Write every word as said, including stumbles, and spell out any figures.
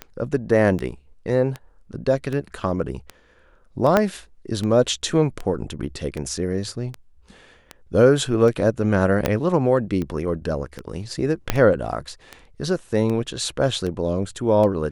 of the dandy in the decadent comedy. Life is much too important to be taken seriously. Those who look at the matter a little more deeply or delicately see that paradox is a thing which especially belongs to all religions.